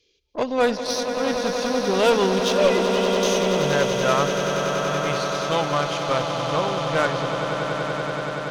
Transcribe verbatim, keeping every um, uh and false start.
Otherwise, sprint through the level, which I should have done. I missed so much, but no, guys.